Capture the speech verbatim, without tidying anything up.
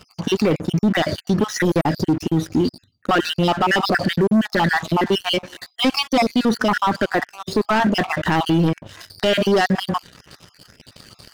एक लड़की भी बैठी थी जो सैयार की थी उसकी। कौशल्या बार बार अपने रूम में जाना चाहती है, लेकिन चैती उसका हाथ पकड़ के उसे बार बार बैठा रही है। कह रही है